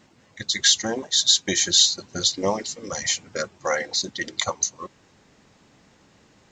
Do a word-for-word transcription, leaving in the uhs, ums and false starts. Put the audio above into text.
It's extremely suspicious that there's no information about brains that didn't come from it.